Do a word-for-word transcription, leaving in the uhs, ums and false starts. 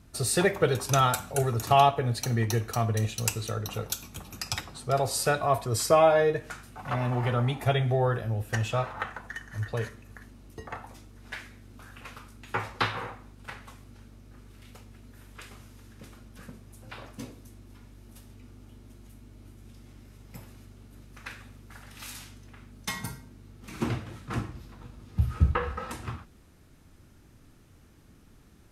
It's acidic, but it's not over the top, and it's going to be a good combination with this artichoke. So that'll set off to the side, and we'll get our meat cutting board, and we'll finish up and plate.